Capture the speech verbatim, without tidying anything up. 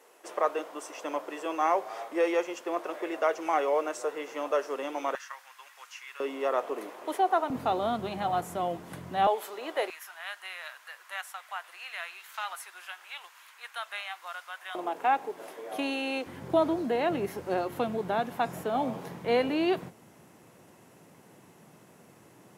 para dentro do sistema prisional, e aí a gente tem uma tranquilidade maior nessa região da Jurema, Marechal Rondon, Potira e Aratuí. O senhor estava me falando em relação, né, aos líderes, né, de, de, dessa quadrilha, e fala-se do Jamilo e também agora do Adriano Macaco, que quando um deles uh, foi mudar de facção, ele